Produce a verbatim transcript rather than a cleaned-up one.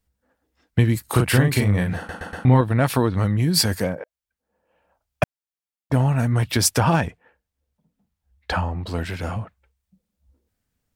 maybe quit drinking and more of an effort with my music, I, I don't, I might just die. Tom blurted out.